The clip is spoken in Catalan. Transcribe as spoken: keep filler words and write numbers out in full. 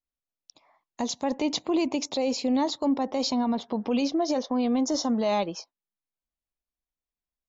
Els partits polítics tradicionals competeixen amb els populismes i els moviments assemblearis.